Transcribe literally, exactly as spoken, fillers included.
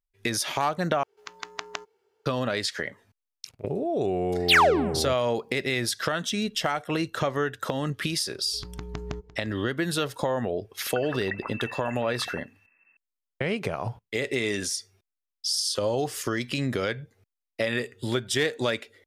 is Haagen-Dazs cone ice cream. Oh. So it is crunchy, chocolatey covered cone pieces and ribbons of caramel folded into caramel ice cream. There you go. It is so freaking good. And it legit, like,